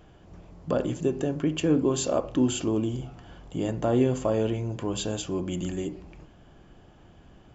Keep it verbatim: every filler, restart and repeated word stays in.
but if the temperature goes up too slowly the entire firing process will be delayed